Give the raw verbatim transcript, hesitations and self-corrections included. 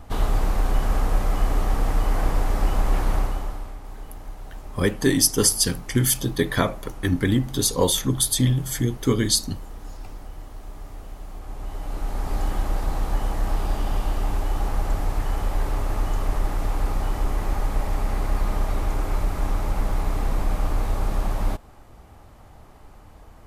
Heute ist das zerklüftete Kap ein beliebtes Ausflugsziel für Touristen.